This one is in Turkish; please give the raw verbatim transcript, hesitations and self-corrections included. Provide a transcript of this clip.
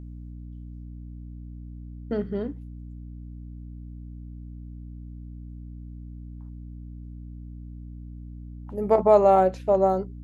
Hı hı. Babalar falan.